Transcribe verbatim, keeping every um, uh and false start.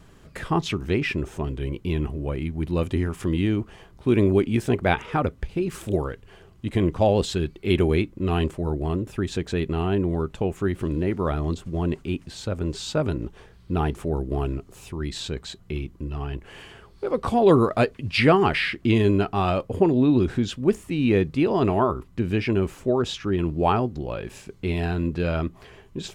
conservation funding in Hawaii. We'd love to hear from you, including what you think about how to pay for it. You can call us at eight oh eight, nine four one, three six eight nine or toll free from the neighbor islands, one eight seven seven, nine four one, three six eight nine. We have a caller, uh, Josh, in uh, Honolulu, who's with the uh, D L N R, Division of Forestry and Wildlife. And um, just